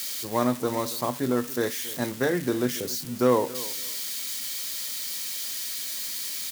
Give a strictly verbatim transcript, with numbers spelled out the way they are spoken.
is one of the most popular fish and very delicious, though